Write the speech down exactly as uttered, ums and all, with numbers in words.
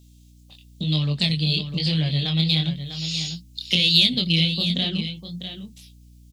No lo cargué, no lo mi celular en la mañana, creyendo que iba a encontrarlo.